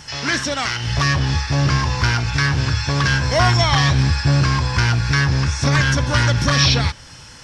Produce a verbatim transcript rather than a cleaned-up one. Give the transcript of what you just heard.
Listen up. Hold on. Time to bring the pressure.